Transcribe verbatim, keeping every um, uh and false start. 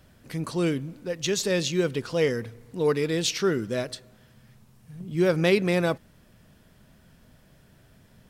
conclude that just as you have declared, Lord, it is true that you have made man up